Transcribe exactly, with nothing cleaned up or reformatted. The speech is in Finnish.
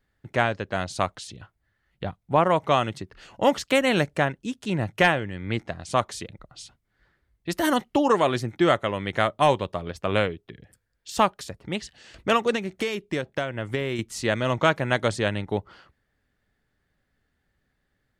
käytetään saksia. Ja varokaa nyt sitten, onko kenellekään ikinä käynyt mitään saksien kanssa? Siis tämähän on turvallisin työkalu, mikä autotallista löytyy. Sakset. Miksi? Meillä on kuitenkin keittiöt täynnä veitsiä, meillä on kaiken näköisiä niin kuin